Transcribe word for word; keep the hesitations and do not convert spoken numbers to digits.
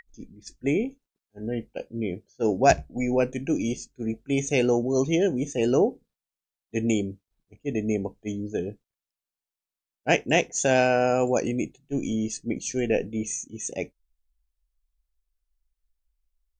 click display, and then type name. So what we want to do is to replace hello world here with hello the name. Okay, the name of the user. Right, next uh what you need to do is make sure that this is act